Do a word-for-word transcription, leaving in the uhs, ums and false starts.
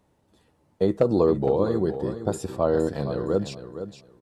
A toddler boy with a pacifier and a red shirt